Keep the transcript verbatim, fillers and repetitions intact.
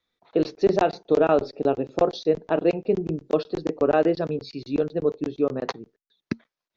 Els tres arcs torals que la reforcen arrenquen d'impostes decorades amb incisions de motius geomètrics.